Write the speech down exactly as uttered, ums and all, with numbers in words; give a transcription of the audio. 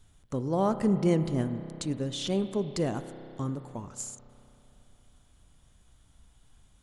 The law condemned him to the shameful death on the cross.